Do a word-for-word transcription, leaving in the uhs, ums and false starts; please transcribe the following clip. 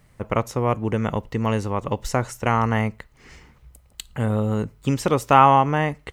pracovat, budeme optimalizovat obsah stránek. Tím se dostáváme k